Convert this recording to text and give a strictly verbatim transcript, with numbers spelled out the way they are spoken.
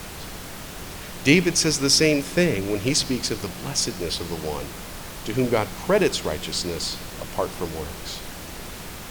David says the same thing when he speaks of the blessedness of the one to whom God credits righteousness apart from works.